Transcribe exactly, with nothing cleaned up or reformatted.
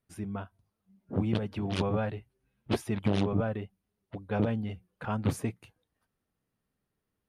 ubuzima, wibagiwe ububabare, usebya ububabare, ugabanye kandi useke